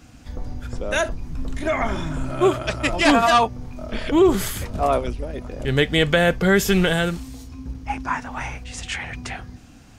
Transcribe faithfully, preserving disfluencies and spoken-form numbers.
So. That. Oh, no. Oof. Oh, I was right. Yeah. You make me a bad person, Adam. Hey, by the way, she's a traitor too.